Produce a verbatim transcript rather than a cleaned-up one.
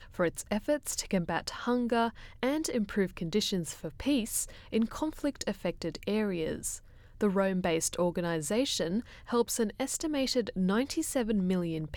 for its efforts to combat hunger and improve conditions for peace in conflict-affected areas. The Rome-based organisation helps an estimated ninety-seven million